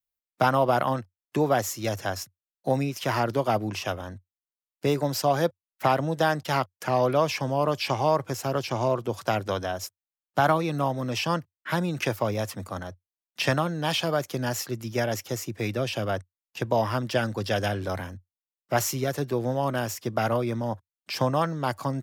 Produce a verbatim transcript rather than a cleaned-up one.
بنابر آن دو وصیت است، امید که هر دو قبول شوند. بیگم صاحب فرمودند که حق تعالی شما را چهار پسر و چهار دختر داده است. برای نام و نشان همین کفایت می کند. چنان نشود که نسل دیگر از کسی پیدا شود که با هم جنگ و جدل دارند. وصیت دوم آن است که برای ما چنان مکان